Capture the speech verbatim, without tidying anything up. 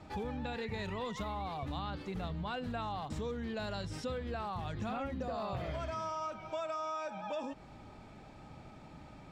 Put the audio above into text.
ಪುಂಡರಿಗೆ ರೋಷ ಮಾತಿನ ಮಲ್ಲ ಸುಳ್ಳರ ಸುಳ್ಳ ಢಂಡ ಪರಾಗ್ ಪರಾಗ್ ಬಹು